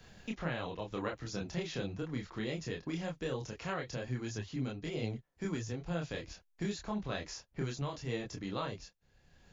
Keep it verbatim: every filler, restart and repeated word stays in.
Be proud of the representation that we've created. We have built a character who is a human being, who is imperfect, who's complex, who is not here to be liked.